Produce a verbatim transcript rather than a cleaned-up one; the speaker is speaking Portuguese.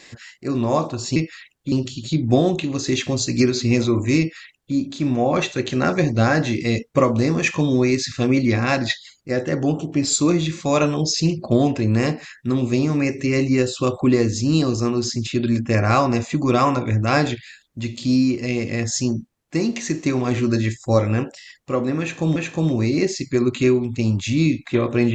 Eu noto assim que, que, que bom que vocês conseguiram se resolver e que mostra que, na verdade, é, problemas como esse, familiares, é até bom que pessoas de fora não se encontrem, né? Não venham meter ali a sua colherzinha, usando o sentido literal, né? Figural, na verdade, de que, é, é, assim, tem que se ter uma ajuda de fora, né? Problemas como, como esse, pelo que eu entendi, que eu aprendi